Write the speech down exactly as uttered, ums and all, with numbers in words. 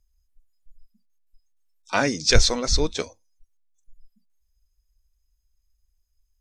Ay, ya son las ocho.